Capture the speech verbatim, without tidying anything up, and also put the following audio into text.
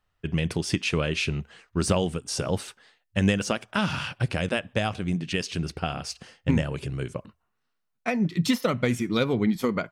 mental situation resolve itself. And then it's like, ah, okay, that bout of indigestion has passed and mm. now we can move on. And just on a basic level, when you talk about